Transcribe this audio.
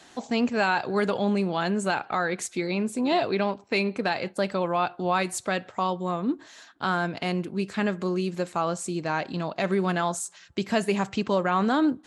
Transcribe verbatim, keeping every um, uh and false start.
think that we're the only ones that are experiencing it. We don't think that it's like a ro- widespread problem. Um, and we kind of believe the fallacy that, you know, everyone else, because they have people around them,